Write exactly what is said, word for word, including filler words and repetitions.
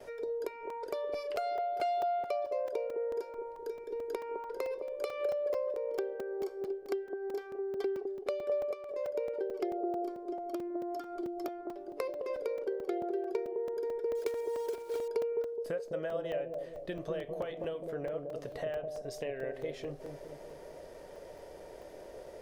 So that's the melody. I didn't play it quite note for note with the tabs and standard notation.